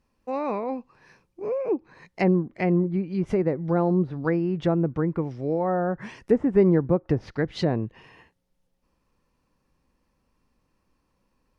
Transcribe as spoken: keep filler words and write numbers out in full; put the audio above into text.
Oh, ooh. And and you, you say that realms rage on the brink of war. This is in your book description.